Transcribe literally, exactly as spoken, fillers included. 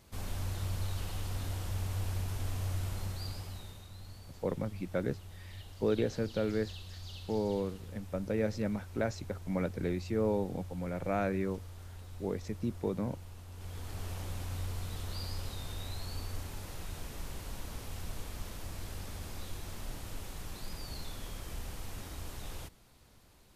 Formas digitales, podría ser tal vez por en pantallas ya más clásicas como la televisión o como la radio o ese tipo, ¿no?